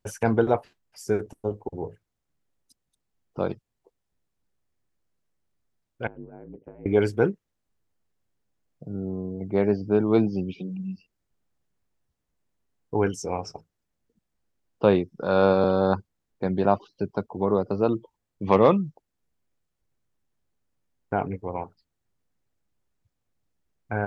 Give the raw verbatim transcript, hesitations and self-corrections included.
بس كان بيلعب في الستة الكبار. طيب اللاعب بتاعي جاريث بيل. مم، جاريث بيل ويلزي مش انجليزي. ويلز، اه صح. طيب آه كان بيلعب في الستة الكبار واعتزل. فاران. لا مش براعة.